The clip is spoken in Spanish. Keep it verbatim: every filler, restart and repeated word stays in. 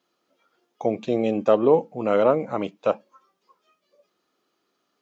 con quien entabló una gran amistad.